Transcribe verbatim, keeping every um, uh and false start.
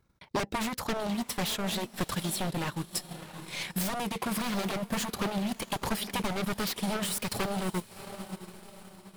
La Peugeot trois mille huit va changer votre vision de la route. Venez découvrir la gamme Peugeot trois mille huit et profitez d'un avantage client jusqu'à trois mille euros.